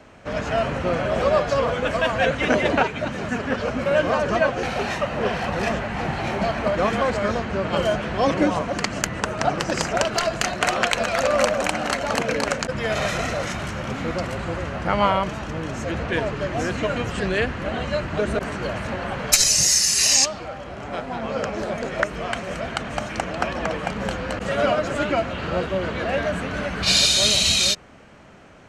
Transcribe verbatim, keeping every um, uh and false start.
Tamam tamam. Yaklaş tamam yaklaş. Alkış. Tamam. Bitti. Böyle çok yok şimdi. Dört